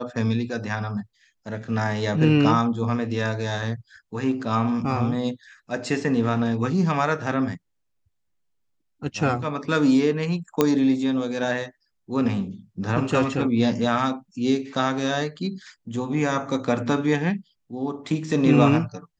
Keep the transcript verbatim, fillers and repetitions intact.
Family का ध्यान हमें रखना है, या फिर हम्म। काम जो हमें दिया गया है वही काम हाँ। हमें अच्छे से निभाना है, वही हमारा धर्म है। अच्छा। धर्म का मतलब ये नहीं कि कोई रिलीजन वगैरह है, वो नहीं। धर्म अच्छा। का अच्छा। मतलब यह यहाँ ये कहा गया है कि जो भी आपका कर्तव्य है वो ठीक से हम्म। निर्वाहन करो।